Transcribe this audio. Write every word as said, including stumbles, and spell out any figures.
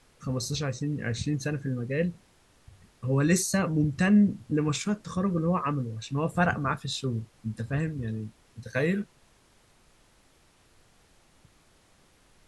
خمستاشر عشرين عشرين سنة في المجال، هو لسه ممتن لمشروع التخرج اللي هو عمله عشان هو فرق معاه في الشغل. انت فاهم يعني؟ متخيل؟